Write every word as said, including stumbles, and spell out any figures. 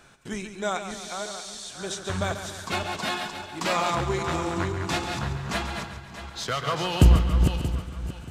Beat nuts, Mister Meth. You know how we do. Se acabó.